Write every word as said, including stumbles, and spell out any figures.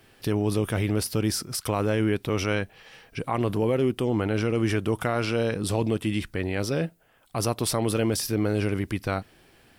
tie v úvodzovkách investori skladajú, je to, že, že áno, dôverujú tomu manažerovi, že dokáže zhodnotiť ich peniaze a za to samozrejme si ten manažer vypýta